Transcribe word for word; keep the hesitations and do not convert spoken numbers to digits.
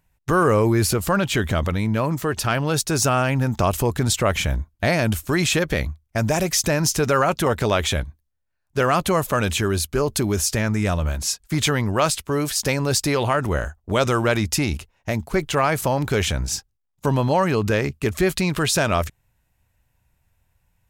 Burrow is a furniture company known for timeless design and thoughtful construction, and free shipping, and that extends to their outdoor collection. Their outdoor furniture is built to withstand the elements, featuring rust-proof stainless steel hardware, weather-ready teak, and quick-dry foam cushions. For Memorial Day, get fifteen percent off.